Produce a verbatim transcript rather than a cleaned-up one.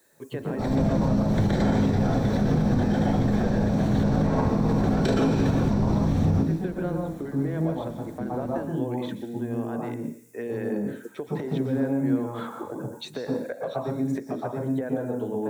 Buket aynı zamanda sektör biraz ölmeye başladı. Yani zaten zor iş bulunuyor. Hani e, çok tecrübelenmiyor. İşte akademik, akademik yerlerde dolu.